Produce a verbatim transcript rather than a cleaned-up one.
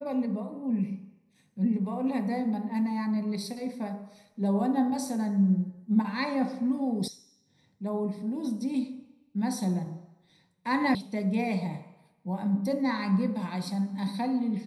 اللي بقول اللي بقولها دايما انا، يعني اللي شايفة لو انا مثلا معايا فلوس، لو الفلوس دي مثلا انا محتاجاها وامتنع اجيبها عشان اخلي